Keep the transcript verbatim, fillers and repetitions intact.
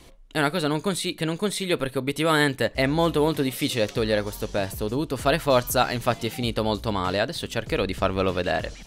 È una cosa non che non consiglio, perché obiettivamente è molto molto difficile togliere questo pesto. Ho dovuto fare forza e infatti è finito molto male. Adesso cercherò di farvelo vedere.